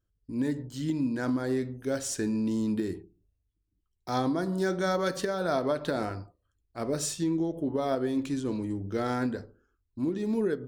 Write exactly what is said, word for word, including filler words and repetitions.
ne Jean Namayega Senninde. Amannya g'abakyala abataano abasinga okuba ab'enkizo mu Uganda mulimu